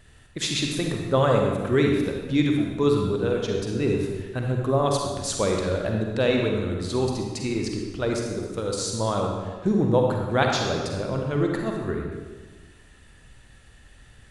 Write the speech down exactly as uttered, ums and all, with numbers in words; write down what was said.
If she should think of dying of grief, that beautiful bosom would urge her to live, and her glass would persuade her, and the day when her exhausted tears give place to the first smile, who will not congratulate her on her recovery?